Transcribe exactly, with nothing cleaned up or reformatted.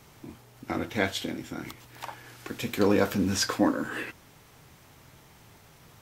not attached to anything, particularly up in this corner.